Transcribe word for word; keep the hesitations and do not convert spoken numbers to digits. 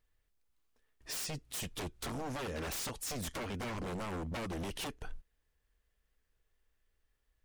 Si tu te trouvais à la sortie du corridor menant au banc de l'équipe,